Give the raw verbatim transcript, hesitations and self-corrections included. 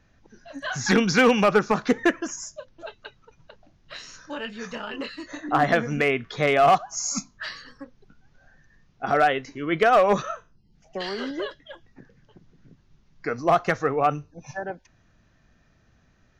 Zoom zoom, motherfuckers! What have you done? I have made chaos. Alright, here we go. Three? Good luck, everyone. Instead of